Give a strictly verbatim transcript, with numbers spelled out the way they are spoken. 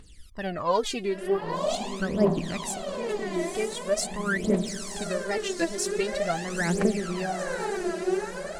But in all she did for him, she did not like the execution and gives restorative to the wretch that has fainted on the rack of the wheel.